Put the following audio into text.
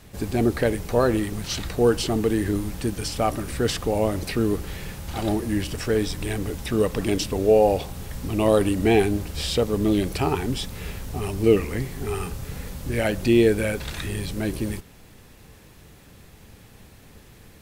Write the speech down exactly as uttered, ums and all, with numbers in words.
The Democratic Party would support somebody who did the stop and frisk law and threw, I won't use the phrase again, but threw up against the wall minority men several million times, uh, literally. Uh, the idea that he's making